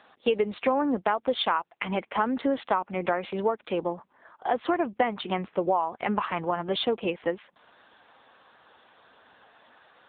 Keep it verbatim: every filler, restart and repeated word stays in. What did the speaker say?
He had been strolling about the shop and had come to a stop near Darcy's work table, a sort of bench against the wall and behind one of the showcases.